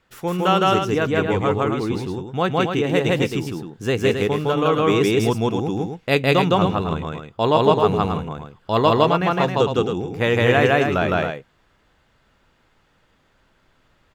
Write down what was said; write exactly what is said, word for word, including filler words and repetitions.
ফোনডাল যেতিয়া ব্যৱহাৰ কৰিছো মই তেতিয়াহে দেখিছো যে হেডফোনডালৰ বেছ মোডটো একদম ভাল নহয়, অলপ ভাল নহয়, অলপ মানে শব্দটো ঘেৰঘেৰাই ওলায়।